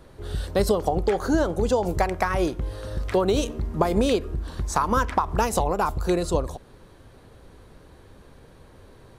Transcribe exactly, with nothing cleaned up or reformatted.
ในส่วนของตัวเครื่องคุณผู้ชมกรรไกรตัวนี้ใบมีดสามารถปรับได้สองระดับคือในส่วนของ